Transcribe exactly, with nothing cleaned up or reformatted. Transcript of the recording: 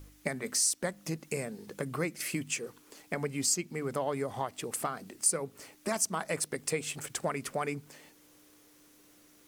and expected end, a great future. And when you seek me with all your heart, you'll find it. So that's my expectation for twenty twenty.